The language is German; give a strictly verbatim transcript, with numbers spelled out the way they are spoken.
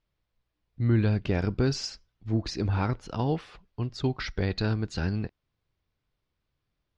Müller-Gerbes wuchs im Harz auf und zog später mit seinen